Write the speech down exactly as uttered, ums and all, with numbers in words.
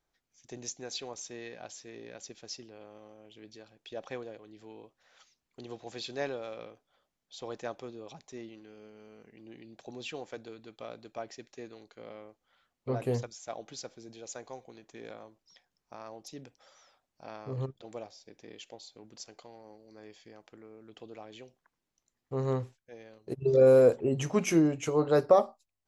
C'était une destination assez, assez, assez facile, euh, je vais dire. Et puis après, ouais, au niveau, au niveau professionnel, euh, ça aurait été un peu de rater une, une, une promotion, en fait, de ne pas, de pas accepter. Donc euh, voilà, Ok. ça, ça- en plus, ça faisait déjà cinq ans qu'on était à, à Antibes. Euh, Mhm. donc voilà, c'était, je pense, au bout de cinq ans, on avait fait un peu le, le tour de la région. Mhm. Et, euh, Et, euh, et du coup, tu, tu regrettes pas?